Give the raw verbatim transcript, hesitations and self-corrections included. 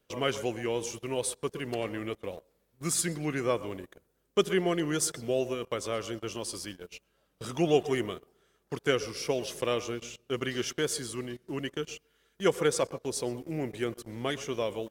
mais valiosos do nosso património natural, de singularidade única. Património esse que molda a paisagem das nossas ilhas, regula o clima, protege os solos frágeis, abriga espécies únicas e oferece à população um ambiente mais saudável